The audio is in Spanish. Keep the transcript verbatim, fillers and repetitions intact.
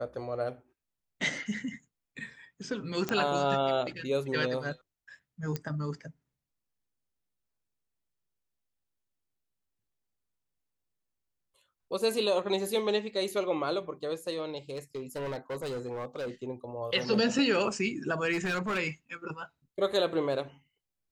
Debate moral. Eso, me gustan las ah, preguntas que Dios mío. Moral. Me gustan, me gustan. O sea, si la organización benéfica hizo algo malo, porque a veces hay O N Ges que dicen una cosa y hacen otra y tienen como... Eso pensé yo, sí, la podría decir por ahí, es verdad. Creo que la primera.